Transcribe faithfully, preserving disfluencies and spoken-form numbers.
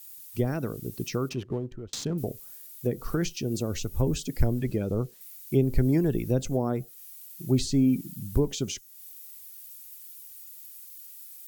gather, that the church is going to assemble, that Christians are supposed to come together in community. That's why we see books of